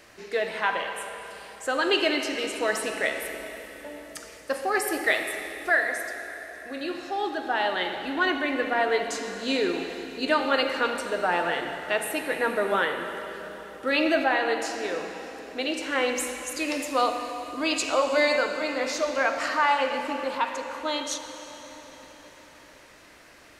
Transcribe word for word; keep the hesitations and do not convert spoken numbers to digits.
good habits. So let me get into these four secrets. The four secrets. First, when you hold the violin, you want to bring the violin to you. You don't want to come to the violin. That's secret number one. Bring the violin to you. Many times, students will reach over, they'll bring their shoulder up high, they think they have to clench.